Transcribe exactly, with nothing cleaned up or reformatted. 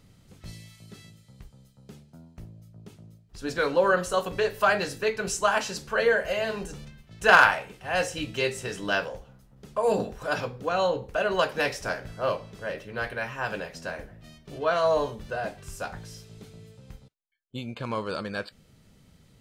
So he's going to lower himself a bit, find his victim, slash his prayer, and die as he gets his level. Oh, uh, well, better luck next time. Oh, right, you're not going to have a next time. Well, that sucks. You can come over, I mean, that's...